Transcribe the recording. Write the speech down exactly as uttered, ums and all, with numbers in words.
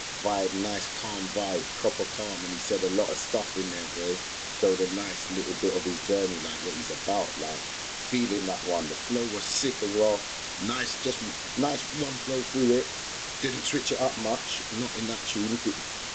vibe, nice calm vibe, proper calm, and he said a lot of stuff in there, bro. Showed a nice little bit of his journey, like what he's about, like feeling that one. The flow was sick as well, nice, just nice one flow through it, didn't switch it up much, not in that tune.